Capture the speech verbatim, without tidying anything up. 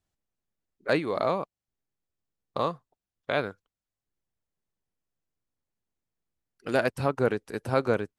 ايوه اه. اه فعلا. لا اتهجرت اتهجرت